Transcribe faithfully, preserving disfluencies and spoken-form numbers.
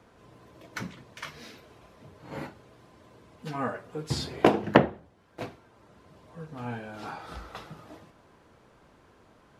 All right, let's see. Where'd my uh,